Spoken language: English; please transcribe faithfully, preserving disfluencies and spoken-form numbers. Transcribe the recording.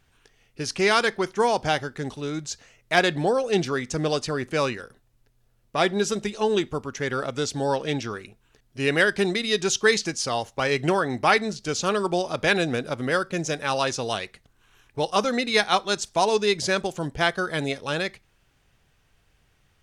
His chaotic withdrawal, Packer concludes, added moral injury to military failure. Biden isn't the only perpetrator of this moral injury. The American media disgraced itself by ignoring Biden's dishonorable abandonment of Americans and allies alike. Will other media outlets follow the example from Packer and The Atlantic?